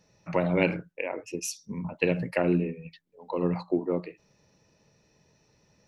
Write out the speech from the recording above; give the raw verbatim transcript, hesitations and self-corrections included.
pueden haber a veces materia fecal de, de un color oscuro que